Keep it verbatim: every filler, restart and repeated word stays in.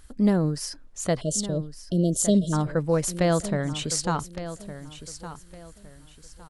Nose, said Hester, and then somehow her voice failed her and she stopped.